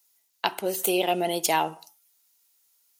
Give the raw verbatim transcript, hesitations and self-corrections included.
Ha Polter manegiau.